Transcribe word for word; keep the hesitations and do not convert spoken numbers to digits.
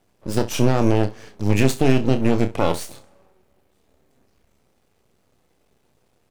Zaczynamy dwudziestojednodniowy post.